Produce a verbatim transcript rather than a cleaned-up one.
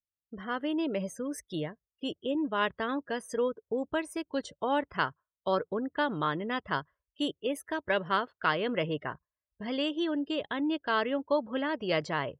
भावे ने महसूस किया कि इन वार्ताओं का स्रोत ऊपर से कुछ और था और उनका मानना था कि इसका प्रभाव कायम रहेगा, भले ही उनके अन्य कार्यों को भुला दिया जाए।